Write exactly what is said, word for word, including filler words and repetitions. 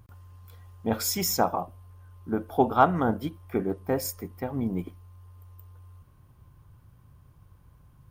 Merci Sara, le programme m'indique que le test est terminé.